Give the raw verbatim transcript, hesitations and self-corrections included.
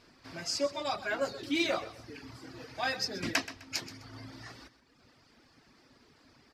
Mas se eu colocar ela aqui, ó, olha pra você ver.